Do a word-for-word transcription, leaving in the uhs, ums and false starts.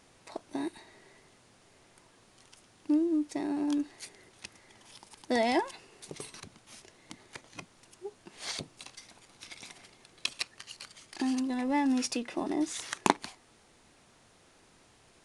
pop that down there. And I'm going to round these two corners.